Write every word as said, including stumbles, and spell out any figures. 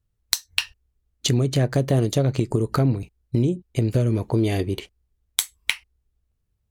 Kimwe kya kataano ky'akakiikuro kamwe ni emitwaro makumi abiri.